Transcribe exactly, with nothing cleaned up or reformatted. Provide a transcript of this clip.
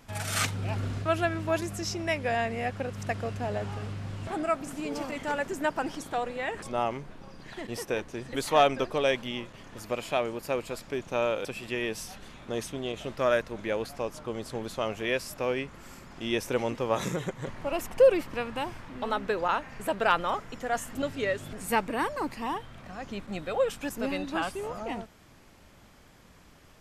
Można by włożyć coś innego, a nie akurat w taką toaletę. Pan robi zdjęcie tej toalety, zna pan historię? Znam, niestety. Wysłałem do kolegi z Warszawy, bo cały czas pyta, co się dzieje z najsłynniejszą toaletą białostocką, więc mu wysłałem, że jest, stoi i jest remontowana. Po raz któryś, prawda? Ona była, zabrano i teraz znów jest. Zabrano, tak? Tak, i nie było już przez pewien czas.